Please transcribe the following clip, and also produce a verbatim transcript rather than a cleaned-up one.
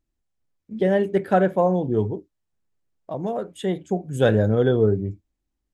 Genellikle kare falan oluyor bu. Ama şey çok güzel yani öyle böyle değil.